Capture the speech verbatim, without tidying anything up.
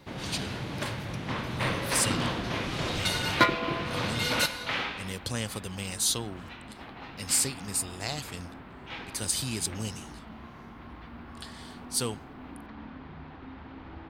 And they're playing for the man's soul. And Satan is laughing because he is winning. So